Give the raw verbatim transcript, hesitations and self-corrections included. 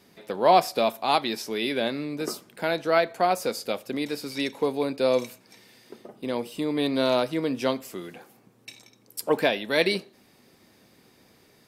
the raw stuff, obviously, then this kind of dried processed stuff. To me, this is the equivalent of, you know, human uh, human junk food. Okay, you ready?